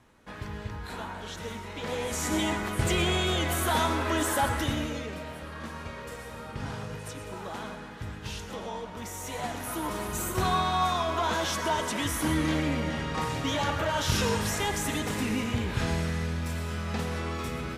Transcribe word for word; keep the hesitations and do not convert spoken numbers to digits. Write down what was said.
Каждой песни птицам высоты тепла, чтобы сердцу снова ждать весны. Я прошу всех святых